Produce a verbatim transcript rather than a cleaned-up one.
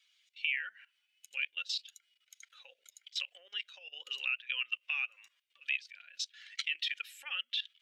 here, whitelist, coal. So only coal is allowed to go into the bottom of these guys. Into the front,